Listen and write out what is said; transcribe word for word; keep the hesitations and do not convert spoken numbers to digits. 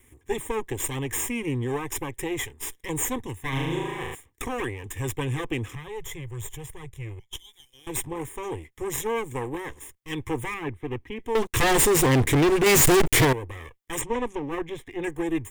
They focus on exceeding your expectations and simplifying your life. Corient has been helping high achievers just like you live more fully, preserve their wealth, and provide for the people, causes, and communities they care about. As one of the largest integrated